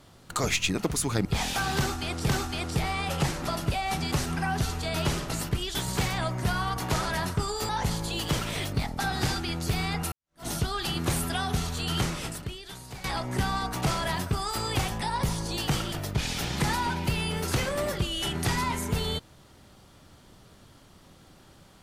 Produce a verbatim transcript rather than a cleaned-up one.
kości. No to posłuchajmy.